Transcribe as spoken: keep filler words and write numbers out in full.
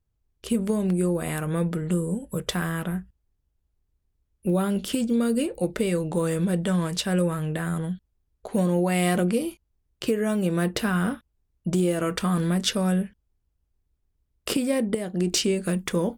ki bomgi owero ma blue otara. Wang kic magi opeyo goyo madongo calo wang dano kun owerogi ki rangi matar, dyere oton macol. Kic adek gitye ka tuk